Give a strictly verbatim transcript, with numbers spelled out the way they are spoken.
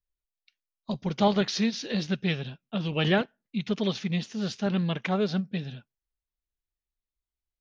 El portal d'accés és de pedra, adovellat, i totes les finestres estan emmarcades amb pedra.